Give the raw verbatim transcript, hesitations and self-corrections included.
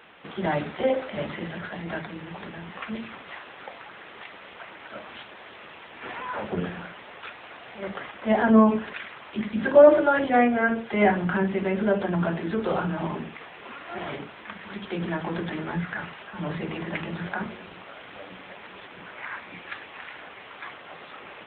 기나이 때制作されたということなんですね。で、あのいつ頃その依頼があってあの完成がいつだったのかというちょっとあの時期的なことといいますか、あの教えていただけますか。